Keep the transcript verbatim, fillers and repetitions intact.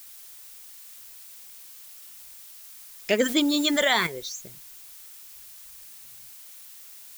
Когда ты мне не нравишься.